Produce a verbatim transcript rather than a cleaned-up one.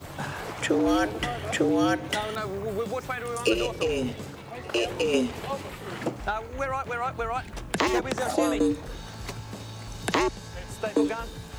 Chuan, chuan. No, no, we'll watch way to the door. Eh, eh, eh. No, we're right, we're right, we're right. Stay with us, Jimmy. Staple gun.